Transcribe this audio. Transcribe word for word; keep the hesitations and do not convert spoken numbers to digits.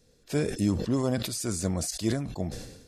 и оплюването с замаскиран